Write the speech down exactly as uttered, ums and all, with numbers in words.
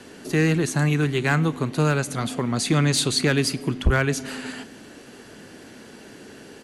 Ustedes les han ido llegando con todas las transformaciones sociales y culturales